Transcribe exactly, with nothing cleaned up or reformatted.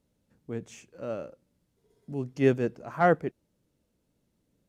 which uh, will give it a higher pitch.